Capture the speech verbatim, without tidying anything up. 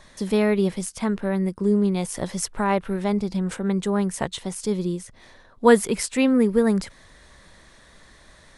The severity of his temper and the gloominess of his pride prevented him from enjoying such festivities, was extremely willing to